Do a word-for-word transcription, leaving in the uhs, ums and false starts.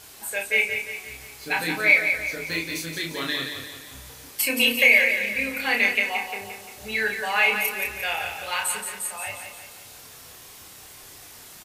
That's a big, that's big, rare. It's a big, it's a big one, isn't it? To be fair, you do kind of give off weird vibes with uh, glasses inside.